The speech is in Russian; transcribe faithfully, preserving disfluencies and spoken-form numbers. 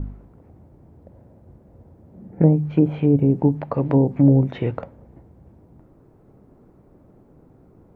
найти серии губка боб мультик